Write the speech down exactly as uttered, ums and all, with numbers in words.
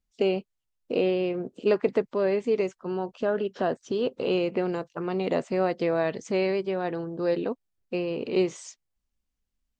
Sí, eh, lo que te puedo decir es como que ahorita sí, eh, de una otra manera se va a llevar, se debe llevar un duelo. eh, es